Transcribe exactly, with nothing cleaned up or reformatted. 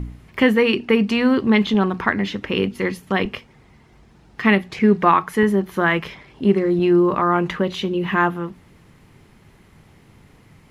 because they, they do mention on the partnership page, there's like kind of two boxes. It's like either you are on Twitch and you have a